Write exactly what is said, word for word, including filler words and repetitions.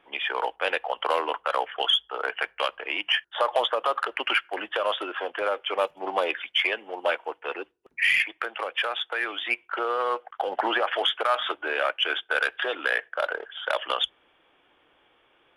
Comisiei Europene, controalelor care au fost efectuate aici. S-a constatat că totuși poliția noastră de frontieră a acționat mult mai eficient, mult mai hotărât și pentru aceasta eu zic că concluzia a fost trasă de aceste rețele care se află în